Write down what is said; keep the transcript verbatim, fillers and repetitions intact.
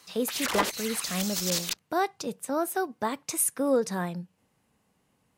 tasty blackberries time of year. But it's also back to school time.